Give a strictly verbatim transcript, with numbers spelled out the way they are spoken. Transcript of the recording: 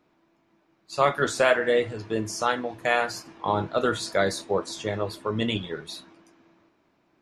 Soccer Saturday has been simulcast on other Sky Sports channels for many years.